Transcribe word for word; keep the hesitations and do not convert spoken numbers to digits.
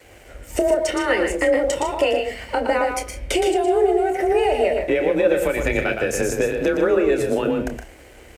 Four times, and we're talking about Kim Jong-un in North Korea here. Yeah, well, the other funny thing about this is that there really is one